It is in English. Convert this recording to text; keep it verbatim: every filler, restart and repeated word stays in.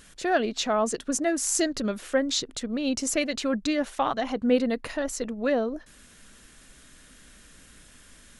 Surely, Charles, it was no symptom of friendship to me to say that your dear father had made an accursed will.